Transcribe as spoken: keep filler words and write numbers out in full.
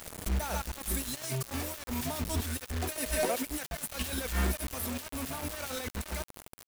Filei como hermano de